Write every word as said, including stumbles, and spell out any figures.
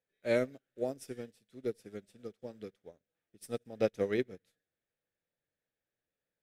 M one seventy-two dot seventeen dot one dot one. It's not mandatory, but